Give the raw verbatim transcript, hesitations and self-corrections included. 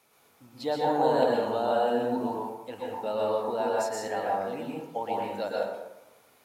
Ya con la derribada del muro, el jugador puede acceder a la Berlín Oriental.